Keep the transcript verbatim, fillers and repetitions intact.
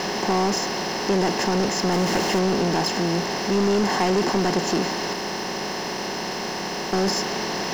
Thus, electronics manufacturing industry remain highly competitive. First,